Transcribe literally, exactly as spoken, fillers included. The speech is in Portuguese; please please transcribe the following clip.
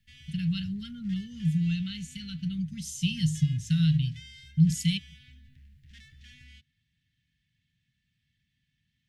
Agora, o ano novo é mais, sei lá, cada um por si, assim, sabe? Não sei.